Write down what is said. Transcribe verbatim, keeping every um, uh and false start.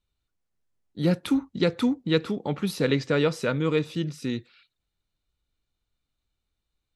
Il y a tout, il y a tout, il y a tout. En plus, c'est à l'extérieur, c'est à Murrayfield, c'est